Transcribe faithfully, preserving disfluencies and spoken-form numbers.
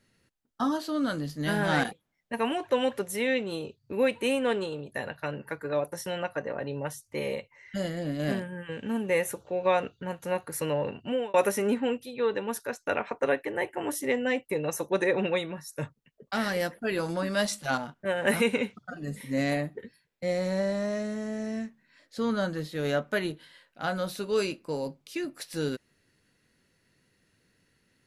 ああ、そうなんですね。はい。はい。なんかもっともっと自由に動いていいのに、みたいな感覚が私の中ではありまして、ええ、うんええ、うん、なんでそこがなんとなくその、もう私日本企業でもしかしたら働けないかもしれないっていうのはそこで思いました。ああ、やっぱり思いました。はあ、そい。うなんですね。ええ、そうなんですよ。やっぱり、あの、すごい、こう、窮屈